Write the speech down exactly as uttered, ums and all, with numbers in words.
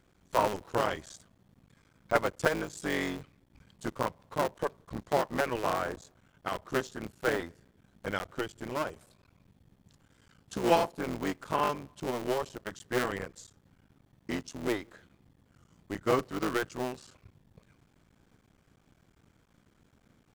follow Christ, have a tendency to compartmentalize our Christian faith and our Christian life. Too often we come to a worship experience each week. We go through the rituals,